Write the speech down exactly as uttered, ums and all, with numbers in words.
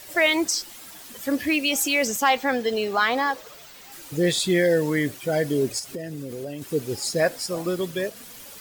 different from previous years, aside from the new lineup? This year, we've tried to extend the length of the sets a little bit.